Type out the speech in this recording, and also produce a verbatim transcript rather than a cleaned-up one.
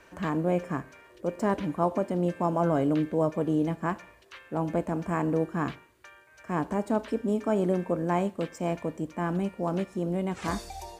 ทานด้วยค่ะรสชาติของเขาก็จะมีความอร่อยลงตัวพอดีนะคะลองไปทำทานดูค่ะค่ะถ้าชอบคลิปนี้ก็อย่าลืมกดไลค์กดแชร์กดติดตามให้ครัวแม่คิมด้วยนะคะ